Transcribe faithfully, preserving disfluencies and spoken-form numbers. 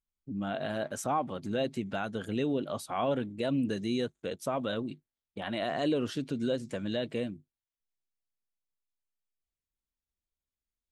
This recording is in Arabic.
ما آه، صعبة دلوقتي بعد غلو الأسعار الجامدة ديت، بقت صعبة أوي. يعني أقل روشته دلوقتي تعمل لها كام؟